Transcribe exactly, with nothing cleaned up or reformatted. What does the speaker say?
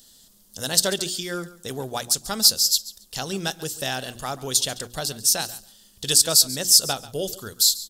And then I started to hear they were white supremacists. Kelly met with Thad and Proud Boys chapter president Seth to discuss myths about both groups,